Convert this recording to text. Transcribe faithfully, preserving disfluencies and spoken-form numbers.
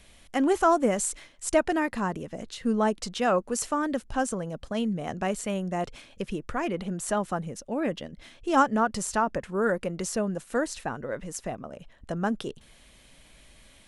And with all this, Stepan Arkadyevitch, who liked to joke, was fond of puzzling a plain man by saying that, if he prided himself on his origin, he ought not to stop at Rurik and disown the first founder of his family, the monkey.